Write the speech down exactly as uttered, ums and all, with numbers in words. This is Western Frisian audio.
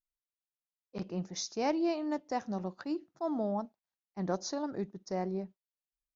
Ik ynvestearje yn 'e technology fan moarn en dat sil him útbetelje.